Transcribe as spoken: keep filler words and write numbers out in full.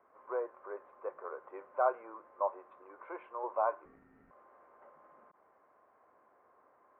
Bread for its decorative value, not its nutritional value.